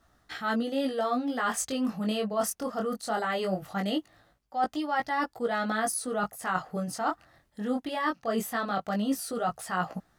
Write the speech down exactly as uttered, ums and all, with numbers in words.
हामीले long lasting हुने वस्तुहरू चलायौँ भने कतिवटा कुरामा सुरक्षा हुन्छ, रुपियाँ पैसामा पनि सुरक्षा हु